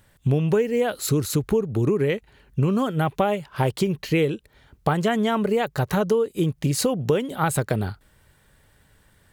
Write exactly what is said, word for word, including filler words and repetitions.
ᱢᱩᱢᱵᱟᱭ ᱨᱮᱭᱟᱜ ᱥᱩᱨᱥᱩᱯᱩᱨ ᱵᱩᱨᱩ ᱨᱮ ᱱᱩᱱᱟᱹᱜ ᱱᱟᱯᱟᱭ ᱦᱟᱭᱠᱤᱝ ᱴᱨᱮᱞ ᱯᱟᱸᱡᱟ ᱧᱟᱢ ᱨᱮᱭᱟᱜ ᱠᱟᱛᱷᱟ ᱫᱚ ᱤᱧ ᱛᱤᱥᱦᱚᱸ ᱵᱟᱹᱧ ᱟᱸᱥ ᱟᱠᱟᱱᱟ ᱾